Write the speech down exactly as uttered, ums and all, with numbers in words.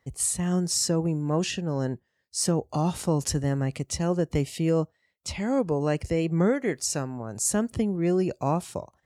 it sounds so emotional and so awful to them. I could tell that they feel terrible, like they murdered someone, something really awful.